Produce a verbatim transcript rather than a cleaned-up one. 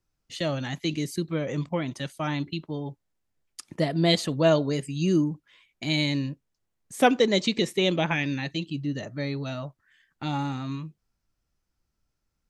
show. And I think it's super important to find people that mesh well with you and something that you can stand behind. And I think you do that very well. Um,